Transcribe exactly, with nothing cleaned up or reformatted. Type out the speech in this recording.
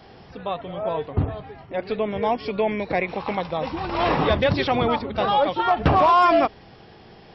Se bat unul cu altul. E acția domnul înalt și domnul care e în costum Adidas. Ia, vezi și așa mă uiți, uitați-vă. Doamnă!